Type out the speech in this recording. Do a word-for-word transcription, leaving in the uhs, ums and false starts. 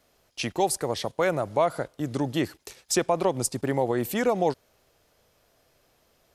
Чайковского, Шопена, Баха и других. Все подробности прямого эфира можно...